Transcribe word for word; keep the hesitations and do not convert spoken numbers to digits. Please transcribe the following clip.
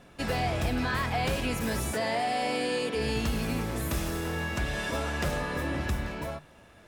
In my eighties Mercedes.